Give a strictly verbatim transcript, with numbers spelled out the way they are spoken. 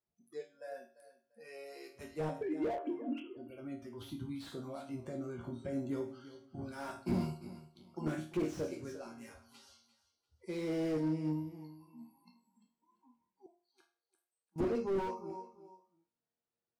del, eh, degli alberi che veramente costituiscono all'interno del compendio una, una ricchezza di quell'area. E, volevo